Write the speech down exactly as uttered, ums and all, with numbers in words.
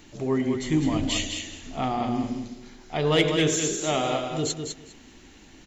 bore you too much. Um, I like this, uh, this, this